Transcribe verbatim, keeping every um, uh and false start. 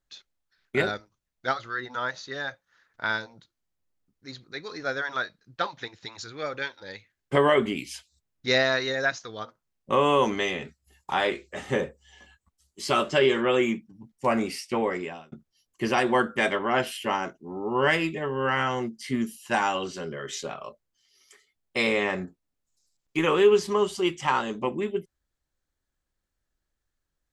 Yeah, um, that was really nice. Yeah, and these they got these like they're in like dumpling things as well, don't they? Pierogies. Yeah, yeah, that's the one. Oh man, I so I'll tell you a really funny story. Um, because I worked at a restaurant right around two thousand or so, and you know it was mostly Italian, but we would